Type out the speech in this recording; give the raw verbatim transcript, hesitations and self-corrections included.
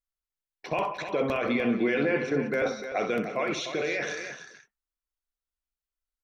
Toc, dyma hi yn gweled rhywbeth ac yn rhoi sgrech.